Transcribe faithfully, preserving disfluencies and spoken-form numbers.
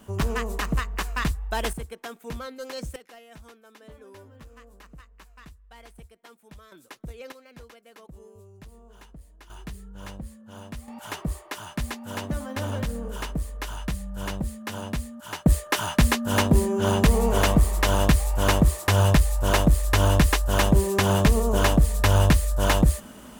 Uh, parece que están fumando en ese callejón, dame luz. Parece que están fumando, estoy en una nube de Goku. Dame, dame luz.